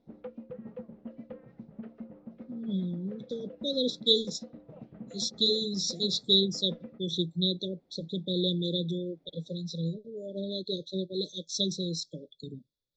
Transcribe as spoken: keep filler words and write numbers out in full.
हम्म, तो आपको अगर स्किल्स स्किल्स स्किल्स आपको सीखनी है तो सबसे पहले मेरा जो प्रेफरेंस रहेगा वो रहेगा कि आप सबसे पहले एक्सेल से स्टार्ट करें।